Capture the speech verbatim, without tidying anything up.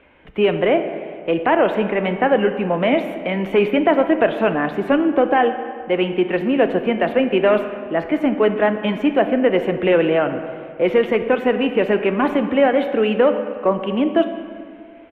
Septiembre, el paro se ha incrementado el último mes en seiscientas doce personas y son un total de veintitrés mil ochocientas veintidós las que se encuentran en situación de desempleo en León. Es el sector servicios el que más empleo ha destruido, con quinientos...